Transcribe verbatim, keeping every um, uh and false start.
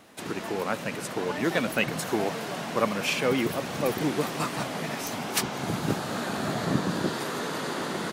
It's pretty cool, and I think it's cool. And you're going to think it's cool, but I'm going to show you up close. Ooh,